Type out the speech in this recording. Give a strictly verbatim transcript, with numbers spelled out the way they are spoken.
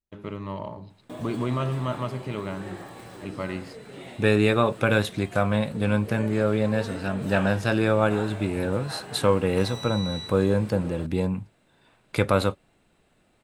pero no. Voy, voy más, más, más a que lo gane el París. Ve, Diego, pero explícame, yo no he entendido bien eso, o sea, ya me han salido varios videos sobre eso, pero no he podido entender bien qué pasó.